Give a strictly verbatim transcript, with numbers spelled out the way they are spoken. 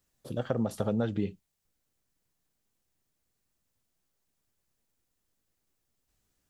في الاخر ما استفدناش بيه.